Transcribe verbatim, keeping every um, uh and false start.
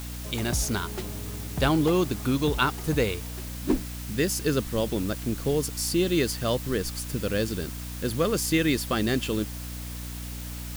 in a snap. Download the Google app today. This is a problem that can cause serious health risks to the resident, as well as serious financial